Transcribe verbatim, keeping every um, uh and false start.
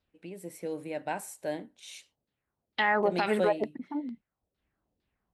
Pisa, esse eu ouvia bastante. Ah, eu Também gostava de Black Eyed foi Peas também.